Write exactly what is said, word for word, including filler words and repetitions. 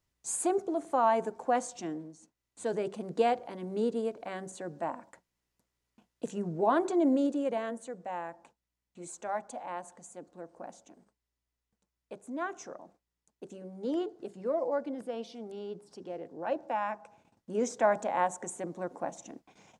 Simplify the questions so they can get an immediate answer back. If you want an immediate answer back, you start to ask a simpler question. It's natural. If you need, if your organization needs to get it right back, you start to ask a simpler question.